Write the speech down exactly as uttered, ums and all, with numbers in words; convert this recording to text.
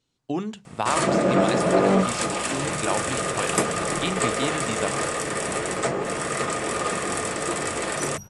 Und warum sind die meisten Energien so unglaublich teuer? Gehen wir jede dieser